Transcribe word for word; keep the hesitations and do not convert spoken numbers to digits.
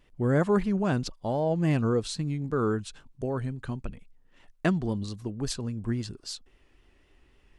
Wherever he went, all manner of singing birds bore him company, emblems of the whistling breezes.